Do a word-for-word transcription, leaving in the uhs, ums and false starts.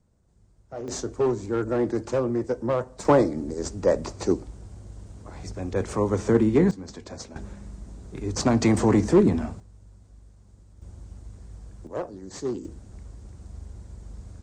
I suppose you're going to tell me that Mark Twain is dead, too. He's been dead for over thirty years, Mister Tesla. It's nineteen forty-three, you know. Well, you see...